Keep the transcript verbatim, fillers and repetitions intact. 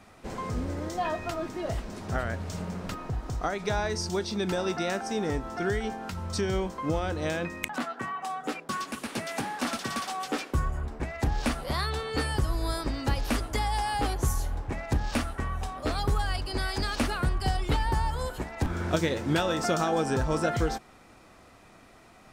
No, but let's do it. Alright. Alright guys, switching to Melly dancing in three, two, one, and... Okay, Melly, so how was it? How was that first?